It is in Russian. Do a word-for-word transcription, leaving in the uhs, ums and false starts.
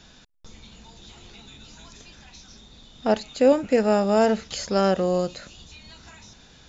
артем пивоваров кислород